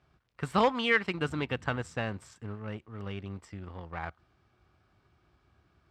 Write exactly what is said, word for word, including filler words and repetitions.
Because the whole mirror thing doesn't make a ton of sense in re- relating to the whole rap.